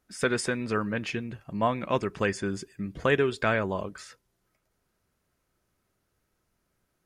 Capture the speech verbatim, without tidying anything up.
Citizens are mentioned, among other places, in Plato's dialogues.